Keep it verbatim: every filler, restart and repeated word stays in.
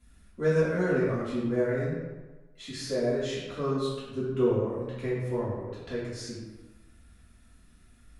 "Rather early, aren't you, Marian?" she said as she closed the door and came forward to take a seat.